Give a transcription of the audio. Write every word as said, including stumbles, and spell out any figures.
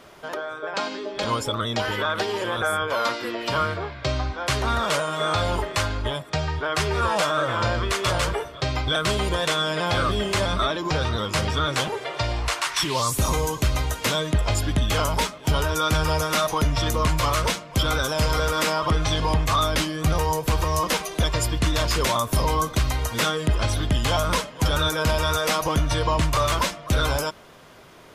No, it's not independent. La vida, la vida. All the good as girls, listen, she want fuck like a speaky, yeah. Shala la la la la la punchy bumper. Shala la la la la punchy bumper. You know for fuck like a speaky, yeah. She want fuck like a speaky, yeah. Shala la la la la punchy bumper.